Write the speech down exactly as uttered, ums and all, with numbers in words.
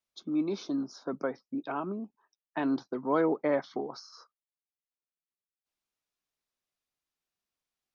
munitions for both the Army and the Royal Air Force.